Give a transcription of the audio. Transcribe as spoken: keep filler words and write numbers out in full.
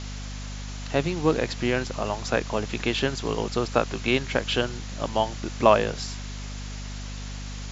Having work experience alongside qualifications will also start to gain traction among employers.